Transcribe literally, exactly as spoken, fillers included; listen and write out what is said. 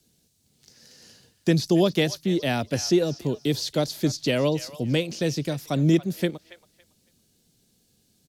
Den store Gatsby er baseret på F. Scott Fitzgeralds romanklassiker fra nitten femoghalvfems.